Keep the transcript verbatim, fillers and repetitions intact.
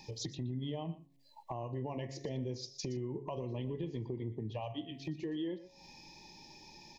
the community on. Uh, we want to expand this to other languages, including Punjabi, in future years.